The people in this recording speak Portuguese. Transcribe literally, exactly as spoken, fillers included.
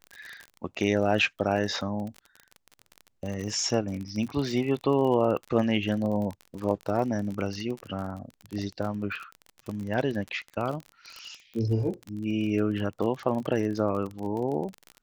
porque lá as praias são é, excelentes. Inclusive, eu estou planejando voltar, né, no Brasil para visitar meus familiares, né, que ficaram. Uhum. E eu já tô falando para eles, ó, eu vou